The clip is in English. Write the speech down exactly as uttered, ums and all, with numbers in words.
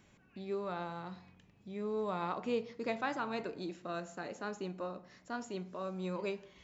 you ah you ah okay we can find somewhere to eat first like some simple some simple meal okay